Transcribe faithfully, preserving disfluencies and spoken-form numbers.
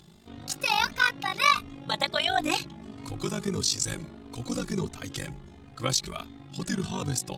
来てよかったね。また来ようね。ここだけの自然、ここだけの体験。詳しくはホテルハーベスト